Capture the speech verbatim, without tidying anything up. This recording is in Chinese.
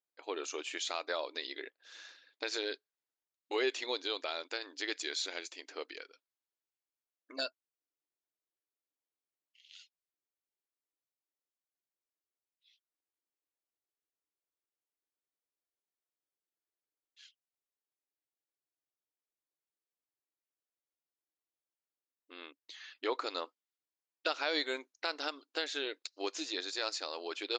或者说去杀掉那一个人。但是我也听过你这种答案，但是你这个解释还是挺特别的。那嗯，有可能。但还有一个人，但他们，但是我自己也是这样想的。我觉得